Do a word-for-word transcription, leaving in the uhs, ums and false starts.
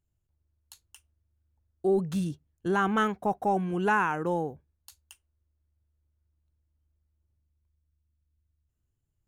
Ògì la máa ń kọ́kọ́ mu láàárọ̀.